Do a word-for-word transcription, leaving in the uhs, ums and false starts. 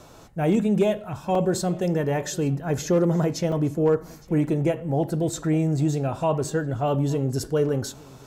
Now you can get a hub or something that actually, I've showed them on my channel before, where you can get multiple screens using a hub, a certain hub, using display links.